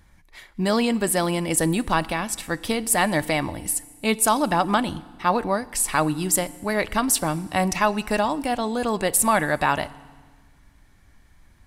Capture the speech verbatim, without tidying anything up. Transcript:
Million Bazillion is a new podcast for kids and their families. It's all about money, how it works, how we use it, where it comes from, and how we could all get a little bit smarter about it.